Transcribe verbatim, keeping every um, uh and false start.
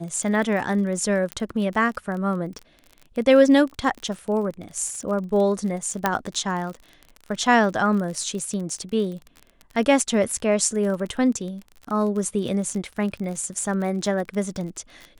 and utter unreserve took me aback for a moment, yet there was no touch of forwardness or boldness about the child, for child almost she seemed to be. I guessed her at scarcely over twenty. All was the innocent frankness of some angelic visitant,